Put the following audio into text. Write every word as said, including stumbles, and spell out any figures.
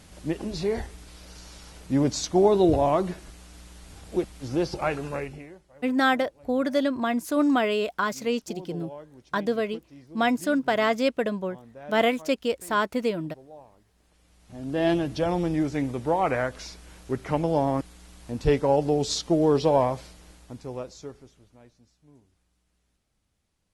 mittens here. You would score the log, which is this item right here. Tamil Nadu കൂടുതലും monsoon മഴയെ ആശ്രയിച്ചിരിക്കുന്നു. അതുവഴി monsoon പരാജയപ്പെടുമ്പോൾ വരൾച്ചയ്ക്ക് സാധ്യതയുണ്ട്. And then a gentleman using the broad axe would come along and take all those scores off until that surface was nice and smooth.